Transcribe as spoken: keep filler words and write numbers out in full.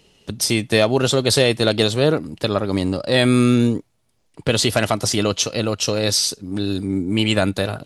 Si te aburres o lo que sea y te la quieres ver, te la recomiendo. Em, pero sí, Final Fantasy el ocho, el ocho es l- mi vida entera.